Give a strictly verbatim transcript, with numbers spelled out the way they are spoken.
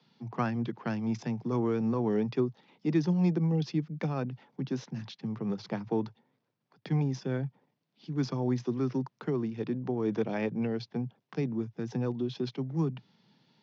From crime to crime he sank lower and lower until it is only the mercy of God which has snatched him from the scaffold. But to me, sir, he was always the little curly-headed boy that I had nursed and played with as an elder sister would.